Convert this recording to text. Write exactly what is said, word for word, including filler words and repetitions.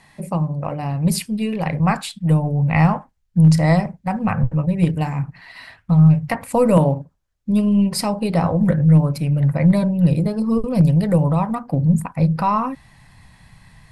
cái phần gọi là mix với lại match đồ quần áo, mình sẽ đánh mạnh vào cái việc là ờ, cách phối đồ. Nhưng sau khi đã ổn định rồi thì mình phải nên nghĩ tới cái hướng là những cái đồ đó nó cũng phải có